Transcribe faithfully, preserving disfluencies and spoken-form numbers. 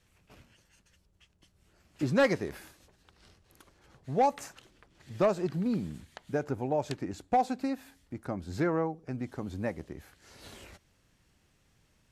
is negative. What does it mean that the velocity is positive, becomes zero, and becomes negative?